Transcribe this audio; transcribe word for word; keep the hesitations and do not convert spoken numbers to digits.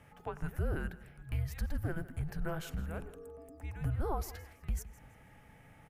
while the third is to develop internationally. The last is